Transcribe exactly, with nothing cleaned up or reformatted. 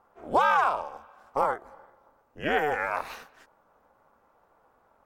Wow! Or, yeah!